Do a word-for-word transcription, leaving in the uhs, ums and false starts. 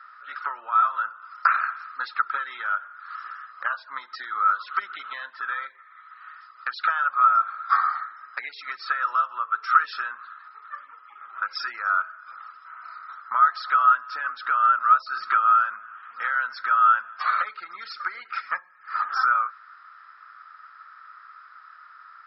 for a while, and Mister Petty uh, asked me to uh, speak again today. It's kind of a, I guess you could say, a level of attrition. Let's see, uh, Mark's gone, Tim's gone, Russ is gone, Aaron's gone. Hey, can you speak? So...